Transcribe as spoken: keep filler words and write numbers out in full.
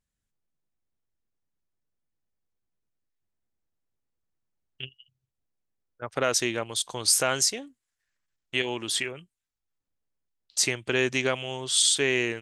Una frase, digamos, constancia y evolución. Siempre, digamos, eh,